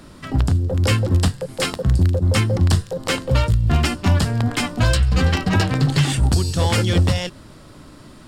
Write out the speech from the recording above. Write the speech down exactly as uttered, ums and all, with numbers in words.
Put on your dance.